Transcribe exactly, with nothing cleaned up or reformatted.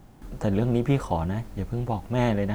แต่เรื่องนี้พี่ขอนะอย่าเพิ่งบอกแม่เลยนะ